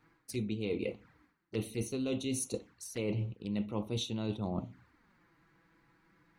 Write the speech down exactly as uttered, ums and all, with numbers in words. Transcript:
behavior, the physiologist said in a professional tone.